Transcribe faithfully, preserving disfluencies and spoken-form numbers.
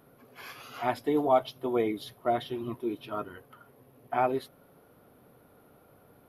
As they watched the waves crashing into each other, Alice